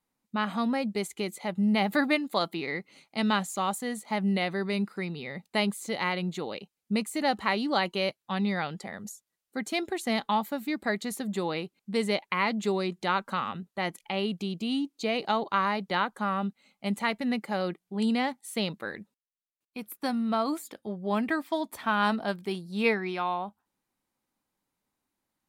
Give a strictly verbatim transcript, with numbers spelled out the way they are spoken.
My homemade biscuits have never been fluffier, and my sauces have never been creamier, thanks to adding Joy. Mix it up how you like it on your own terms. For ten percent off of your purchase of Joy, visit add joy dot com. That's A D D J O I dot com and type in the code Lena Sanford. It's the most wonderful time of the year, y'all.